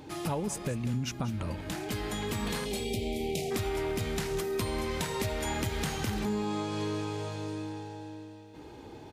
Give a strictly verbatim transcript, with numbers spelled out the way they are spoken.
aus Berlin-Spandau.